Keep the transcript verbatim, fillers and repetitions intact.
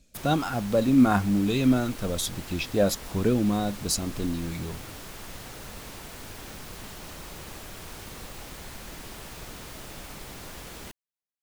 گفتم اولین محموله من توسط کشتی از کره اومد به سمت نیویورک.